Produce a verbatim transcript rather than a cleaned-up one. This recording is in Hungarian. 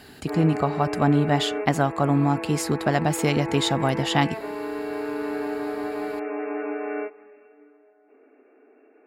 Klinika hatvan éves, ez alkalommal készült vele beszélgetés a Vajdasági